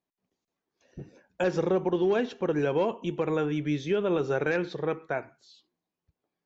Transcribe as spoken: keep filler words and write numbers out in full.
Es reprodueix per llavor i per la divisió de les arrels reptants.